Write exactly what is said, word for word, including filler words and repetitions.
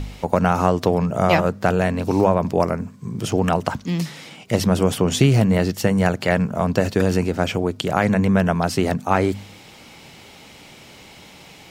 kokonaan haltuun äh, tälleen niin kuin luovan puolen suunnalta. Mm. Ja mä suostuin siihen ja sitten sen jälkeen on tehty Helsinki Fashion Weekia aina nimenomaan siihen aikaan.